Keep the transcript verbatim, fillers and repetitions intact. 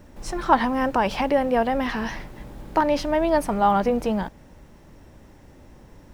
ฉันขอทำงานต่อแค่เดือนเดียวได้ไหมคะตอนนี้ฉันไม่มีเงินสำรองแล้วจริงๆอะ